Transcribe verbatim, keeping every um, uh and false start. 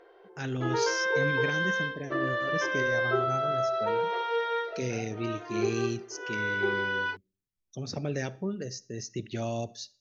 a los em, grandes emprendedores que abandonaron la escuela, que Bill Gates, que, ¿cómo se llama el de Apple? Este, Steve Jobs,